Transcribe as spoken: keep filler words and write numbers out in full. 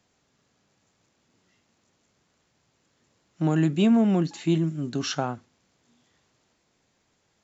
мой любимый мультфильм душа